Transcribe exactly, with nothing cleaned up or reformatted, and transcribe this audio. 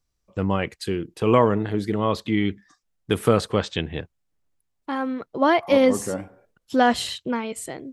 the mic to, to Lauren, who's going to ask you the first question here. Um, what is oh, okay. flush niacin?